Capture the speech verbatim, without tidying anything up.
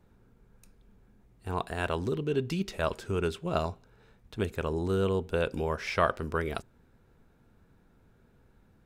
And I'll add a little bit of detail to it as well to make it a little bit more sharp and bring out.